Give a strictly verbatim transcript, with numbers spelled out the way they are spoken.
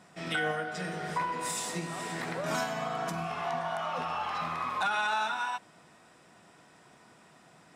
Your defeat. I